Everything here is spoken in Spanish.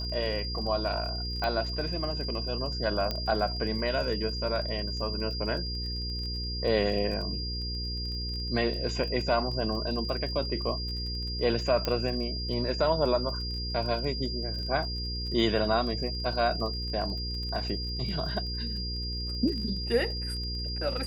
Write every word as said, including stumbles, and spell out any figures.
eh, como a, la, a las tres semanas de conocernos y a la, a la primera de yo estar en Estados Unidos con él, eh, me, estábamos en un, en un parque acuático y él estaba atrás de mí y estábamos hablando jajaja, jajaja, y de la nada me dice, jaja, no, te amo, así. ¿Qué?